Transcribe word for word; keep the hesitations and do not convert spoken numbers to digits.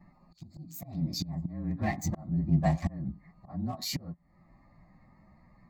She keeps saying that she has no regrets about moving back home, but I'm not sure.